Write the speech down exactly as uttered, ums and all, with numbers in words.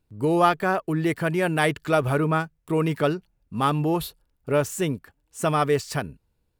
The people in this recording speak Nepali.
गोवाका उल्लेखनीय नाइटक्लबहरूमा क्रोनिकल, माम्बोस र सिन्क समावेश छन्।